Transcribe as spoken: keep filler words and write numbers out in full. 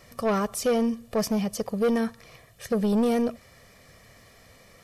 Kroatien, Bosnien-Herzegowina, Slowenien.